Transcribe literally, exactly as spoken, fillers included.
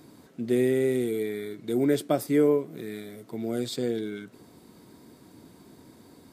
de, de un espacio eh, como es el